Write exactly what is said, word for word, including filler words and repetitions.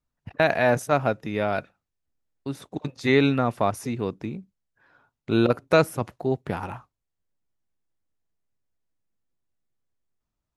है ऐसा हथियार, उसको जेल ना फांसी होती, लगता सबको प्यारा।